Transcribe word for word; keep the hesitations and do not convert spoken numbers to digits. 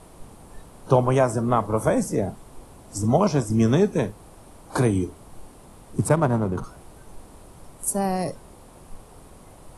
то моя земна професія зможе змінити країну. І це мене надихає. Це